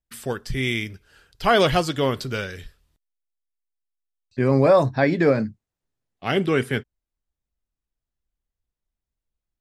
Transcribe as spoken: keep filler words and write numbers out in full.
fourteen. Tyler, how's it going today? Doing well. How you doing? I'm doing fantastic.